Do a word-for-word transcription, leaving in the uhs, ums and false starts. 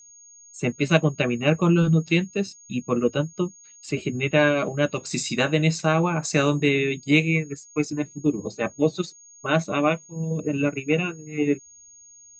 se empieza a contaminar con los nutrientes y por lo tanto se genera una toxicidad en esa agua hacia donde llegue después en el futuro. O sea, pozos más abajo en la ribera de-